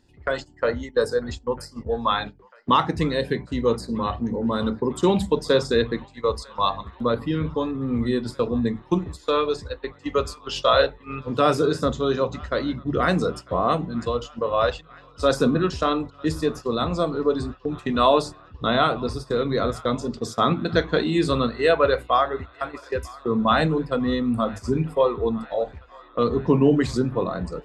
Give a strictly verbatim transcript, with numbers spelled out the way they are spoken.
wie kann ich die K I letztendlich nutzen, um ein Marketing effektiver zu machen, um meine Produktionsprozesse effektiver zu machen. Bei vielen Kunden geht es darum, den Kundenservice effektiver zu gestalten. Und da ist natürlich auch die K I gut einsetzbar in solchen Bereichen. Das heißt, der Mittelstand ist jetzt so langsam über diesen Punkt hinaus, naja, das ist ja irgendwie alles ganz interessant mit der K I, sondern eher bei der Frage, wie kann ich es jetzt für mein Unternehmen halt sinnvoll und auch äh, ökonomisch sinnvoll einsetzen.